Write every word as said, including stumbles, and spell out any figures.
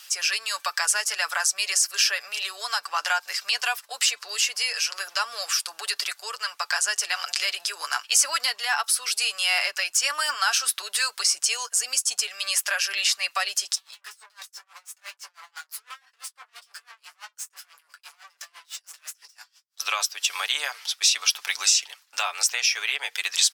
снижению показателя в размере свыше миллиона квадратных метров общей площади жилых домов, что будет рекордным показателем для региона. И сегодня для обсуждения этой темы нашу студию посетил заместитель министра жилищной политики и государственного строительного надзора Республики Крым Иван Стефанюк. Иван Витальевич, здравствуйте. Здравствуйте, Мария. Спасибо, что пригласили. Да, в настоящее время перед республикой